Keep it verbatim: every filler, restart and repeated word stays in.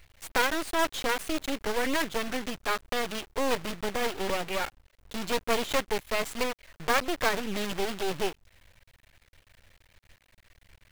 सतारां सौ छियासी च गवर्नर जनरल दी ताकत गी होर भी बधाई ओड़ा गया की जे परिषद दे फैसले बाध्यकारी नेईं रेही गे हे।